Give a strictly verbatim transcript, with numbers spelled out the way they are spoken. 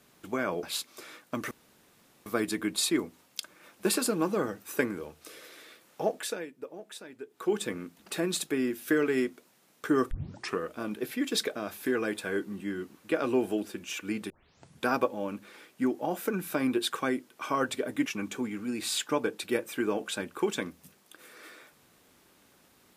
well and provides a good seal. This is another thing though. Oxide, the oxide coating tends to be fairly poor, and if you just get a Fairlight out and you get a low voltage lead, dab it on, you'll often find it's quite hard to get a good until you really scrub it to get through the oxide coating.